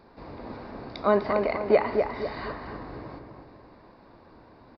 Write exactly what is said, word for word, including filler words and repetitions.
One second. Yes. Yes.